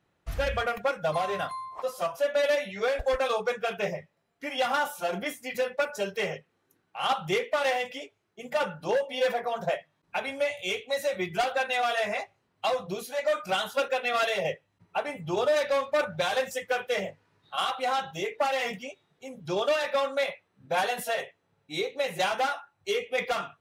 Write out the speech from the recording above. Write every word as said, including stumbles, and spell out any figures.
Subscribe button पर दबा देना। तो सबसे पहले यूएन पोर्टल ओपन करते हैं, फिर यहाँ सर्विस डिटेल पर चलते हैं। आप देख पा रहे हैं कि इनका दो पीएफ अकाउंट है। अब इनमें एक में से विड्रॉ करने वाले हैं और दूसरे को ट्रांसफर करने वाले हैं। अब इन दोनों अकाउंट पर बैलेंस चेक करते हैं। आप यहाँ देख पा रहे हैं कि इन दोनों अकाउंट में बैलेंस है, एक में ज्यादा एक में कम।